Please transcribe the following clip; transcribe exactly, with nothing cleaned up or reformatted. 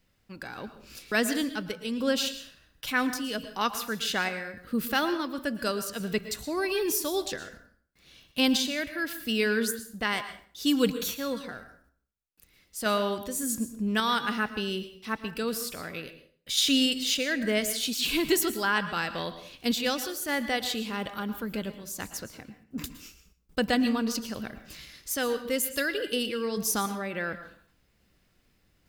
ago, resident of the English county of Oxfordshire, who fell in love with the ghost of a Victorian soldier and shared her fears that he would kill her. So this is not a happy, happy ghost story. She shared this, she shared this with Lad Bible, and she also said that she had unforgettable sex with him. But then he wanted to kill her. So this thirty-eight-year-old songwriter